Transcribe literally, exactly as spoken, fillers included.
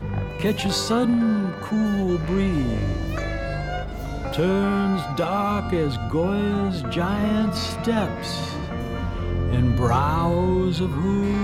Catch a sudden cool breeze, turns dark as Goya's giant steps, and brows of who